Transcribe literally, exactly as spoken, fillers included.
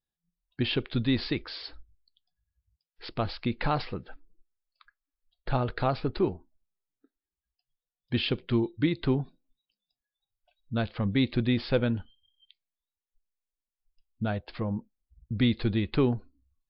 Bishop to d six. Spassky castled. Tal castled too. Bishop to b two. Knight from b to d seven. Knight from b to d two.